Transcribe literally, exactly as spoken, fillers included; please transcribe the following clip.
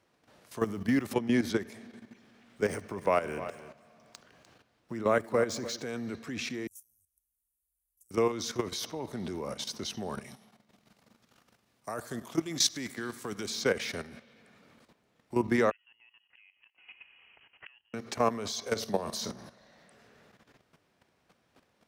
for the beautiful music they have provided. We likewise extend appreciation to those who have spoken to us this morning. Our concluding speaker for this session will be our Thomas S. Monson.